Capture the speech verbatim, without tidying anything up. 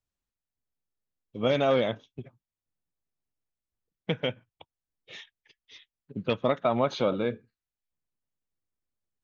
باين قوي يعني. انت اتفرجت على الماتش ولا ايه؟